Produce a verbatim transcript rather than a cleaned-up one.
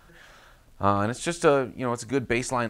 Uh, and it's just a, you know, it's a good baseline